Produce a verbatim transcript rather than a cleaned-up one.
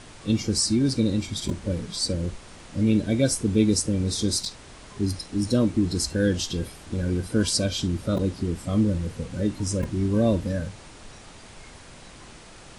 interests you is going to interest your players. So, I mean, I guess the biggest thing is just is is don't be discouraged if, you know, your first session you felt like you were fumbling with it, right? Because, like, we were all there.